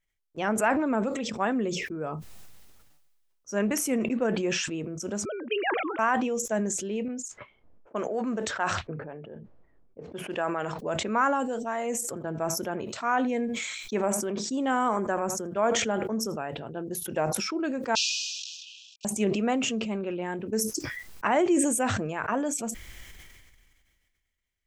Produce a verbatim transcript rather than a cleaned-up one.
Ja, und sagen wir mal wirklich räumlich höher. So ein bisschen über dir schwebend, sodass man den Radius deines Lebens von oben betrachten könnte. Jetzt bist du da mal nach Guatemala gereist und dann warst du dann in Italien, hier warst du in China und da warst du in Deutschland und so weiter. Und dann bist du da zur Schule gegangen, hast die und die Menschen kennengelernt. Du bist all diese Sachen, ja, alles, was